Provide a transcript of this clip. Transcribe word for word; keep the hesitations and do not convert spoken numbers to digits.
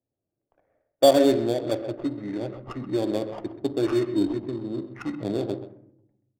Parallèlement, la pratique du lynx plus urbain s'est propagée aux États-Unis puis en Europe.